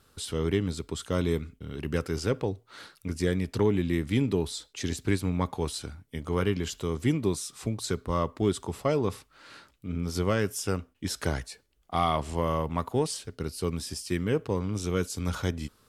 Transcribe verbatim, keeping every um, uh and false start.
В свое время запускали ребята из Apple, где они троллили Windows через призму macOS и говорили, что Windows, функция по поиску файлов, называется «искать», а в macOS, операционной системе Apple, она называется «находить».